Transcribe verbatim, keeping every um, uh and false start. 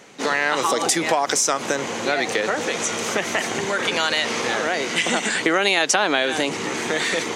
With like Tupac yeah. or something. That'd be good. Perfect. I'm working on it. All right. You're running out of time, I would think.